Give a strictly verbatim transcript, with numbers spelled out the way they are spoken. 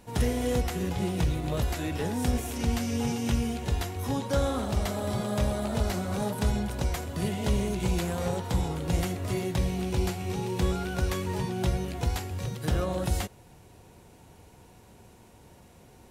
देखने मखलसी खुदावंद मेरी आँखों में तेरी रोशनी।